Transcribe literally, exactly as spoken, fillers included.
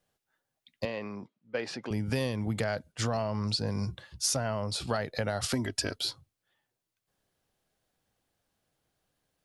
And basically then we got drums and sounds right at our fingertips.